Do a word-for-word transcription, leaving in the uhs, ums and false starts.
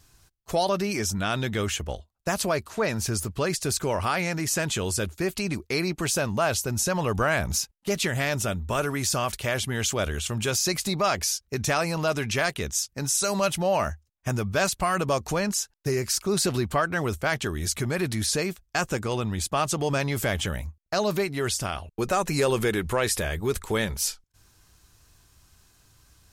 Quality is non-negotiable. That's why Quince is the place to score high-end essentials at fifty to eighty percent less than similar brands. Get your hands on buttery soft cashmere sweaters from just sixty bucks, Italian leather jackets, and so much more. And the best part about Quince, they exclusively partner with factories committed to safe, ethical, and responsible manufacturing. Elevate your style without the elevated price tag with Quince.